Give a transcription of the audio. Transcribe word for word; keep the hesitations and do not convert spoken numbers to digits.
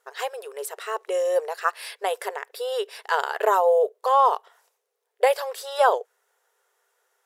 ให้มันอยู่ในสภาพเดิมนะคะในขณะที่เราก็ได้ท่องเที่ยว